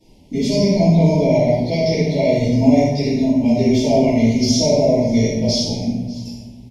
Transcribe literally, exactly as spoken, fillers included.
މިފަދަކަން ކަމުގަ ރައްކާތެރިކާއި ހިމާޔަތްތެރިކަން މަދެވެފައިވަނީ ހިއްސާދާރުންގެ ބަސްކުމުން